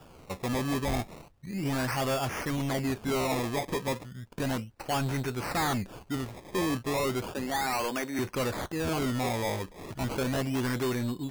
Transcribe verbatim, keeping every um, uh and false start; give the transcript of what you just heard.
So maybe you're going to, you know, have a, a scene, maybe if you're on a rocket that's going to plunge into the sun, you're going to blow this thing out, or maybe you've got a stereo monologue, and so maybe you're going to do it in